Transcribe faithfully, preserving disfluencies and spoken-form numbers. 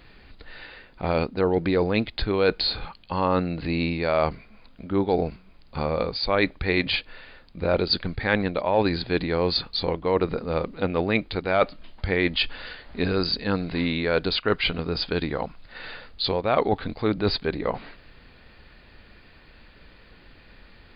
Uh, there will be a link to it on the uh, Google uh, site page that is a companion to all these videos. So go to the, uh, and the link to that page is in the uh, description of this video. So that will conclude this video.